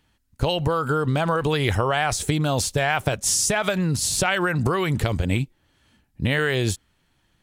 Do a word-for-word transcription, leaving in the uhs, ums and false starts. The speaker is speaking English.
Kohlberger memorably harassed female staff at Seven Siren Brewing Company near his